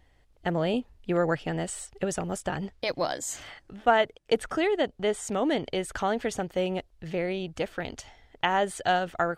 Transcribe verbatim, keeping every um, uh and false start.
Emily, you were working on this. It was almost done. It was. But it's clear that this moment is calling for something very different. As of our